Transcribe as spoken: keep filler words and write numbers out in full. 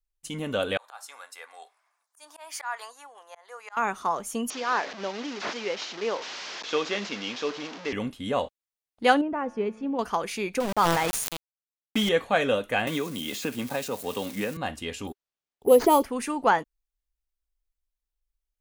今天的辽大新闻节目。今天是二零一五年六月二号，星期二，农历四月十六。首先，请您收听内容提要。辽宁大学期末考试重磅来袭，毕业快乐，感恩有你视频拍摄活动圆满结束。我校图书馆